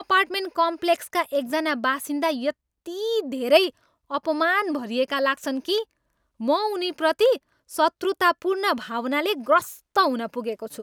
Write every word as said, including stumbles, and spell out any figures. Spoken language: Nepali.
अपार्टमेन्ट कम्प्लेक्सका एकजना बासिन्दा यति धेरै अपमान भरिएका लाग्छन् कि म उनीप्रति शत्रुतापूर्ण भावनाले ग्रस्त हुन पुगेको छु।